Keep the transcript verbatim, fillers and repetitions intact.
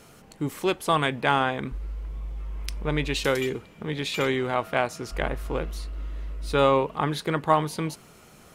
who flips on a dime. Let me just show you. Let me just show you how fast this guy flips. So I'm just gonna promise him